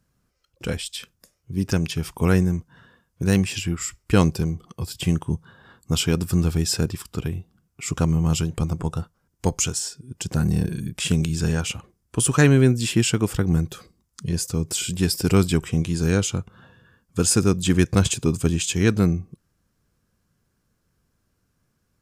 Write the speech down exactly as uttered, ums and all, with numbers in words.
Cześć, witam Cię w kolejnym, wydaje mi się, że już piątym odcinku naszej adwentowej serii, w której szukamy marzeń Pana Boga poprzez czytanie Księgi Izajasza. Posłuchajmy więc dzisiejszego fragmentu. Jest to trzydziesty rozdział Księgi Izajasza, wersety od dziewiętnastego do dwudziestego pierwszego.